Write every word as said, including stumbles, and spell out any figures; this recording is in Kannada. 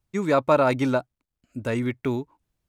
ವ್ಯಾಪಾರ ಆಗಿಲ್ಲ. ದಯ್ವಿಟ್ಟು